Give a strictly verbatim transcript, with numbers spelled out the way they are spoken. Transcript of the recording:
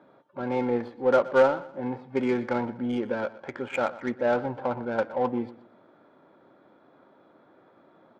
My name is What Up Bruh, and this video is going to be about PixelShot three thousand, talking about all these